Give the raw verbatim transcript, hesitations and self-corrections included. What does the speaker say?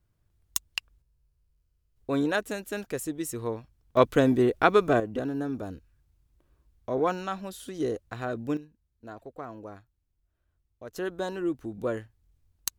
Onyina tsentsen kɛse bi si hɔ. Ɔprɛmbir ababar dua no ne mban. Ɔwɔ n'ahosu yɛ ahabun na akokɔ angua. Ɔkyerɛbɛn no repuw bɔr.